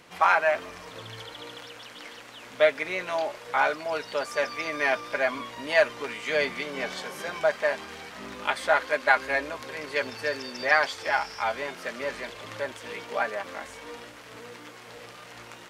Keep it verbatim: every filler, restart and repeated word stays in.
Fare bagrinul al multor să vină miercuri, joi, vineri și sâmbătă, așa că dacă nu prindem zilele astea, avem să mergem cu cănțile goale acasă.